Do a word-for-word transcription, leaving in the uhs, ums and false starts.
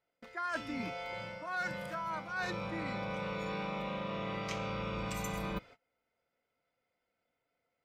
Forza avanti!